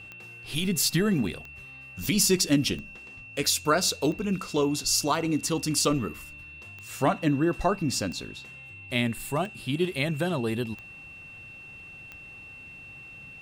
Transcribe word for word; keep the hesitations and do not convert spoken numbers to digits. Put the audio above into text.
heated steering wheel, V six engine, express open and close sliding and tilting sunroof, front and rear parking sensors, and front heated and ventilated